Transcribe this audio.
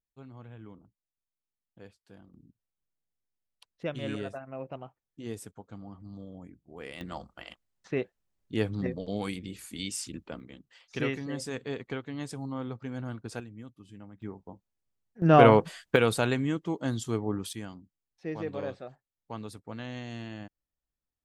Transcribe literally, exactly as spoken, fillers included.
El mejor es el uno. Este, Sí, a mí el y, Luna es, también me gusta más. y ese Pokémon es muy bueno, man. Sí, Y es sí, muy difícil también. Creo sí, que en sí. ese, eh, creo que en ese es uno de los primeros en el que sale Mewtwo, si no me equivoco. Pero, No, pero sale Mewtwo en su evolución. sí, sí, por Cuando, eso. cuando se pone